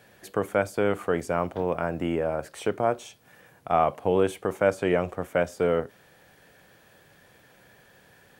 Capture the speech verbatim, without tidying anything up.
Professor, for example, Andy uh, Skrzypacz, uh, Polish professor, young professor.